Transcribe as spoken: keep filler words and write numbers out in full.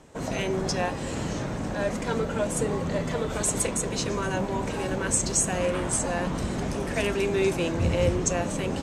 And uh, I've come across an, uh, come across this exhibition while I'm walking, and I must just say it is uh, incredibly moving, and uh, thank you.